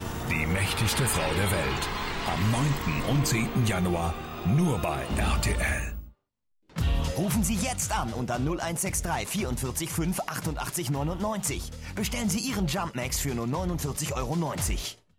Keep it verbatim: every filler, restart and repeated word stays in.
Die mächtigste Frau der Welt. Am neunten und zehnten Januar nur bei R T L. Rufen Sie jetzt an unter null eins sechs drei vierundvierzig fünf achtundachtzig neunundneunzig. Bestellen Sie Ihren Jumpmax für nur neunundvierzig Euro neunzig.